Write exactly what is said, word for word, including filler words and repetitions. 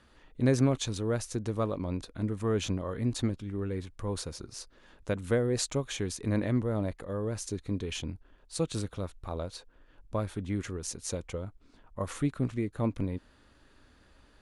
inasmuch as arrested development and reversion are intimately related processes, that various structures in an embryonic or arrested condition, such as a cleft palate, bifid uterus, et cetera, are frequently accompanied